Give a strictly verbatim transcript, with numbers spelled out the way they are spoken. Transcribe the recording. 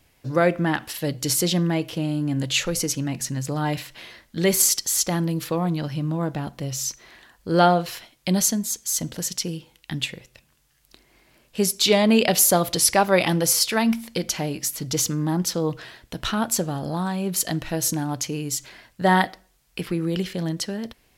roadmap for decision making and the choices he makes in his life. List standing for, and you'll hear more about this, love, innocence, simplicity, and truth. His journey of self-discovery and the strength it takes to dismantle the parts of our lives and personalities that, if we really feel into it,